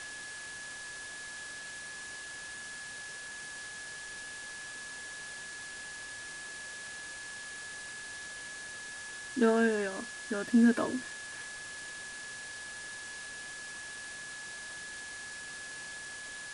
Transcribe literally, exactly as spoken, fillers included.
有有有有听得懂。